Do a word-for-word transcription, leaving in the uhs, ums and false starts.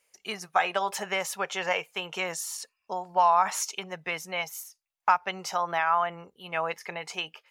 is vital to this, which is I think is lost in the business up until now. And, you know, it's going to take